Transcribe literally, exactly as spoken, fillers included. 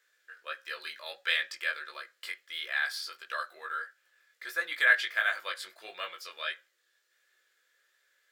like the elite all band together to like kick the asses of the Dark Order, because then you can actually kind of have like some cool moments of like,